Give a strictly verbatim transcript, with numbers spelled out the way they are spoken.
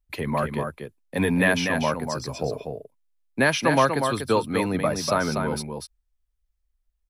U K market, market and in and national, national markets, markets as a whole. National, national markets, markets was built mainly by Simon Wilson. Wilson.